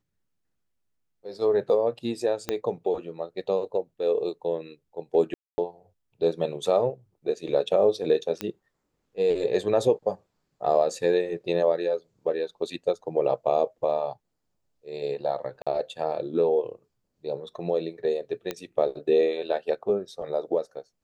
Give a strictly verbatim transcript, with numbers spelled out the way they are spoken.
Pues sobre todo aquí se hace con pollo, más que todo con, pe- con, con pollo desmenuzado, deshilachado, se le echa así. Eh, es una sopa a base de, tiene varias, varias cositas como la papa, eh, la racacha, lo, digamos como el ingrediente principal del ajiaco son las guascas.